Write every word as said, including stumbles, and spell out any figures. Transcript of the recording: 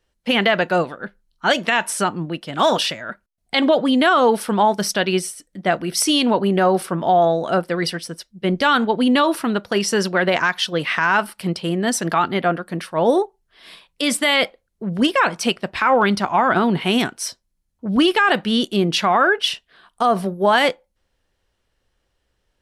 pandemic over. I think that's something we can all share. And what we know from all the studies that we've seen, what we know from all of the research that's been done, what we know from the places where they actually have contained this and gotten it under control is that we got to take the power into our own hands. We got to be in charge of what